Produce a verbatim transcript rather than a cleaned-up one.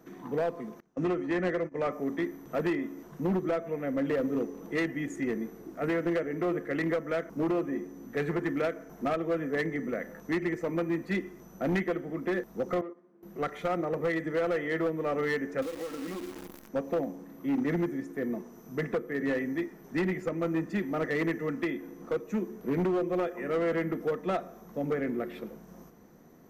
బ్లాకులు, అందులో విజయనగరం బ్లాక్ ఒకటి, అది మూడు బ్లాక్లు ఉన్నాయి మళ్ళీ అందులో ఏబిసి అని. అదేవిధంగా రెండోది కళింగ బ్లాక్, మూడోది గజపతి బ్లాక్, నాలుగోది వేంగి బ్లాక్. వీటికి సంబంధించి అన్ని కలుపుకుంటే ఒక లక్ష నలభై ఐదు వేల ఏడు వందల అరవై ఏడు చదరపు అడుగులు మొత్తం ఈ నిర్మిత విస్తీర్ణం బిల్టప్ ఏరియా అయింది. దీనికి సంబంధించి మనకు అయినటువంటి ఖర్చు రెండు వందల ఇరవై రెండు కోట్ల తొంభై రెండు లక్షలు.